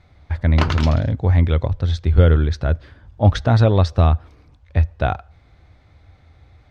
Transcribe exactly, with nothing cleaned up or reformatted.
ehkä niin kuin semmoinen niin kuin henkilökohtaisesti hyödyllistä, että onko tämä sellaista, että